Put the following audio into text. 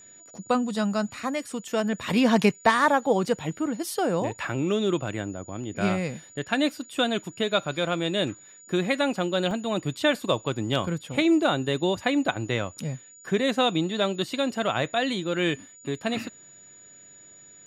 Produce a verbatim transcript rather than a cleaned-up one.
국방부 장관 탄핵 소추안을 발의하겠다라고 어제 발표를 했어요. 네, 당론으로 발의한다고 합니다. 예. 네, 탄핵 소추안을 국회가 가결하면은 그 해당 장관을 한동안 교체할 수가 없거든요. 그렇죠. 해임도 안 되고 사임도 안 돼요. 예. 그래서 민주당도 시간차로 아예 빨리 이거를 그 탄핵 소